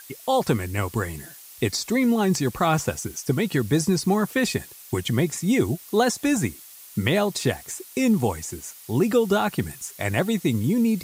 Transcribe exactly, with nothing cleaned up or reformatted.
the ultimate no-brainer. It streamlines your processes to make your business more efficient, which makes you less busy. Mail checks, invoices, legal documents, and everything you need